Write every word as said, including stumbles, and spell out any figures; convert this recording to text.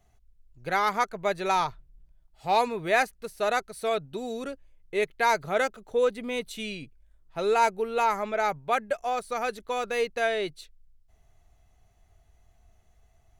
ग्राहक बजलाह, "हम व्यस्त सड़कसँ दूर एकटा घरक खोजमे छी, हल्ला गुल्ला हमरा बड्ड असहज कऽ दैत अछि।"